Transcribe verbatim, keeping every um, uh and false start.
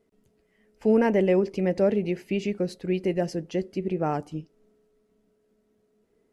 Fu una delle ultime torri di uffici costruite da soggetti privati.